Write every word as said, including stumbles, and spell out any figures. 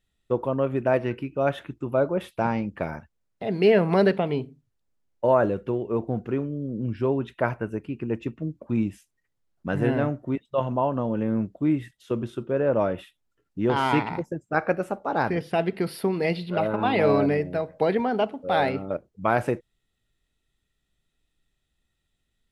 Tô com a novidade aqui que eu acho que tu vai gostar, hein, cara. É mesmo? Manda aí pra mim. Olha, eu, tô, eu comprei um, um jogo de cartas aqui que ele é tipo um quiz. Mas ele não é Ah, um quiz normal, não. Ele é um quiz sobre super-heróis. E eu sei que Ah, você saca dessa você parada. sabe que eu sou um nerd de marca maior, né? Então pode mandar pro pai. Ah, vai aceitar